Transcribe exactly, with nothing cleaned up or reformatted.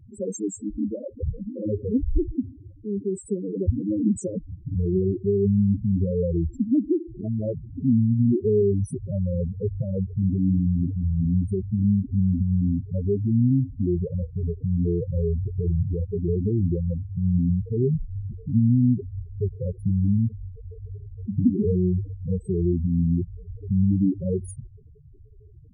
So it's just something that I think is still a different one. So we're going to already. Uh, he is uh, a crowd funding musician and everything. He is also the founder of the Record Label, Red Code, and professionally, he is also the community arts